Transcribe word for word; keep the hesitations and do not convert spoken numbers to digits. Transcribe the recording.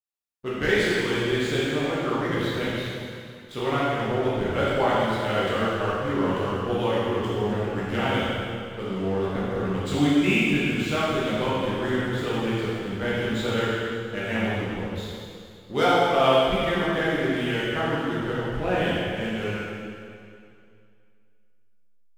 But basically, they said, you know what, they're weakest things. So we're not going to hold them. That's why these guys are our heroes, our bulldog heroes, who are going to Regina for the war is going to put them. So we need to do something about the arena facilities at the convention center and Hamilton Place. Well, uh, Pete never came to the uh, coverage we were playing, and uh,